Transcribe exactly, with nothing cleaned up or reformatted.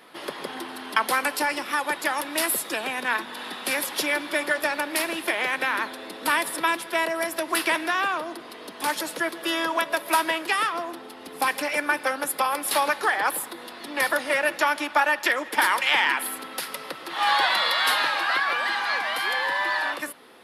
I wanna tell you how I don't miss Stan. This gym bigger than a minivan. Life's much better as the weekend though. Partial strip view at the Flamingo. Vodka in my thermos, bombs full of grass. Never hit a donkey, but I do pound ass.